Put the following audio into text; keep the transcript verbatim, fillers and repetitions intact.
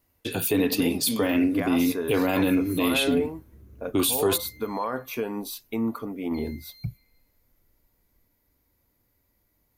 affinity sprang the Iranian nation, whose first the merchants inconvenience.